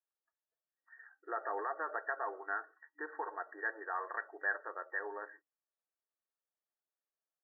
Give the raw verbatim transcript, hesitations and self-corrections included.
La teulada de cada una té forma piramidal recoberta de teules